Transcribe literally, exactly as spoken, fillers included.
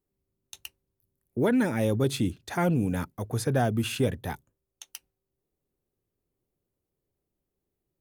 Wannan ayaba ce ta nuna a kusa da bishiyarta.